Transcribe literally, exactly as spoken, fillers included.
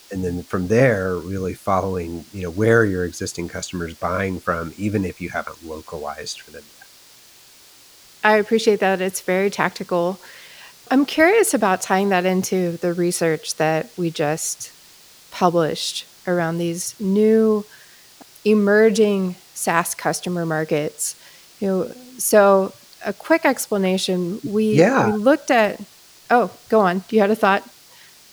And then from there, really following, you know, where are your existing customers buying from, even if you haven't localized for them yet. I appreciate that. It's very tactical. I'm curious about tying that into the research that we just published around these new emerging SaaS customer markets. You know, so a quick explanation. We, yeah. we looked at, oh, go on. You had a thought?